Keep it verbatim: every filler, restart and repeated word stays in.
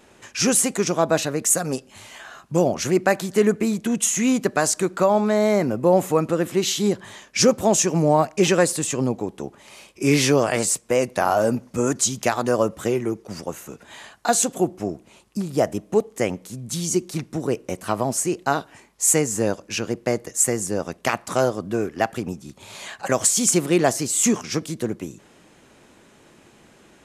Je sais que je rabâche avec ça, mais bon, je vais pas quitter le pays tout de suite, parce que quand même, bon, faut un peu réfléchir. Je prends sur moi et je reste sur nos coteaux. Et je respecte à un petit quart d'heure près le couvre-feu. À ce propos, il y a des potins qui disent qu'il pourrait être avancé à seize heures, je répète, seize heures, quatre heures de l'après-midi. Alors si c'est vrai, là c'est sûr, je quitte le pays.